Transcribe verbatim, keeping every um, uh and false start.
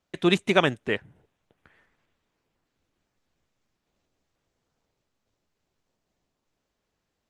turísticamente.